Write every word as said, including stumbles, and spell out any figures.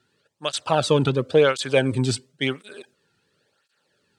must pass on to their players, who then can just be